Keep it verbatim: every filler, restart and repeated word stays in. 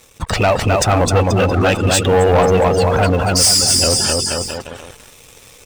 clout from the time I was working at the Nike store, or I was kind of, you know,